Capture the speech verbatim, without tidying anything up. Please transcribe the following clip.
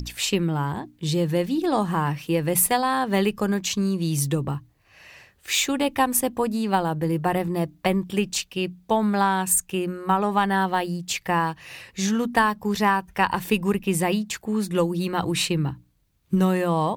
všimla, že ve výlohách je veselá velikonoční výzdoba. Všude, kam se podívala, byly barevné pentličky, pomlásky, malovaná vajíčka, žlutá kuřátka a figurky zajíčků s dlouhýma ušima. No jo,